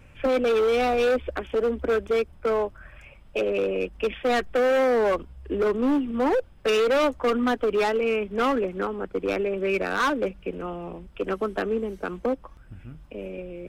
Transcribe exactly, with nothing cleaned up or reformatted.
Sí, la idea es hacer un proyecto eh, que sea todo lo mismo, pero con materiales nobles, ¿no? Materiales degradables que no que no contaminen tampoco. Uh-huh. eh,